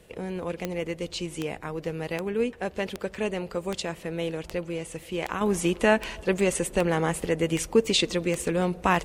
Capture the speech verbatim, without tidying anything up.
în organele de decizie a U D M R-ului, pentru că credem că vocea femeilor trebuie să fie auzită, trebuie să stăm la masele de discuții și trebuie să luăm parte